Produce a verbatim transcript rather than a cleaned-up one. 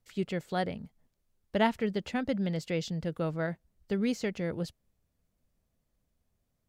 future flooding. But after the Trump administration took over, the researcher was